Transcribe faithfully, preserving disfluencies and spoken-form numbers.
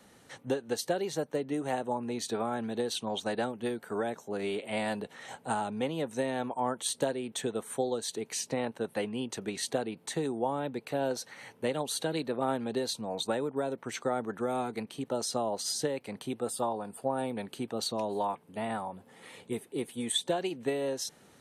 The, the studies that they do have on these divine medicinals, they don't do correctly, and uh, many of them aren't studied to the fullest extent that they need to be studied to. Why? Because they don't study divine medicinals. They would rather prescribe a drug and keep us all sick and keep us all inflamed and keep us all locked down. If, if you studied this